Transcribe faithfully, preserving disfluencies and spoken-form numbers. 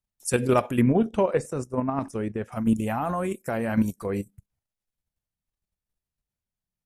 Sed la plimulto estas donacoj de familianoj kaj amikoj.